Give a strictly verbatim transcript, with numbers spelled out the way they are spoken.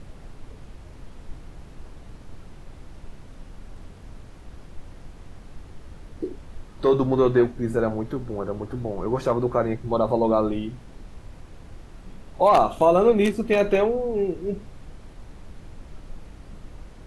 Todo mundo odeia o Chris, era muito bom, era muito bom. Eu gostava do carinha que morava logo ali. Ó, falando nisso, tem até um, um